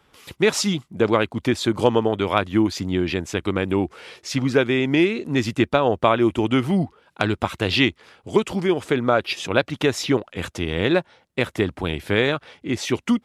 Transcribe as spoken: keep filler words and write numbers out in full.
Merci d'avoir écouté ce grand moment de radio signé Eugène Sacomano. Si vous avez aimé, n'hésitez pas à en parler autour de vous, à le partager. Retrouvez On fait le match sur l'application R T L, R T L point F R et sur toutes